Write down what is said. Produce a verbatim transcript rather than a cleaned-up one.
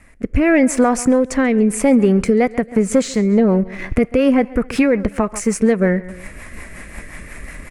The parents lost no time in sending to let the physician know that they had procured the fox's liver.